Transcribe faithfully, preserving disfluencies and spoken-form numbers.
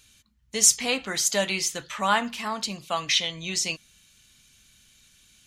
This paper studies the prime counting function using